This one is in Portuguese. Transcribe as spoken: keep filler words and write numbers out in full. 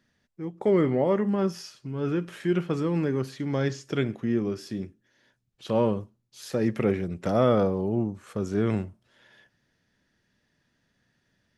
Eu comemoro, mas, mas eu prefiro fazer um negocinho mais tranquilo, assim. Só sair pra jantar ou fazer um.